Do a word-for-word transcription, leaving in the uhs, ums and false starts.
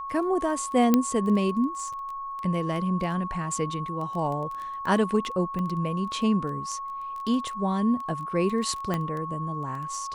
"Come with us, then," said the maidens, and they led him down a passage into a hall, out of which opened many chambers, each one of greater splendor than the last.